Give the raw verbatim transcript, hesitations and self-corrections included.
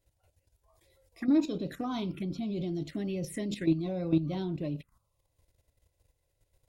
Commercial decline continued in the twentieth century, narrowing down to a